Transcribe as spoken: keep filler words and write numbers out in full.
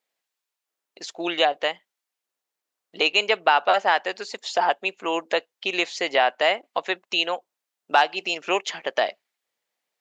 School जाता है, लेकिन जब वापस आता है तो सिर्फ सातवीं फ्लोर तक की लिफ्ट से जाता है और फिर तीनों बाकी तीन फ्लोर चढ़ता है।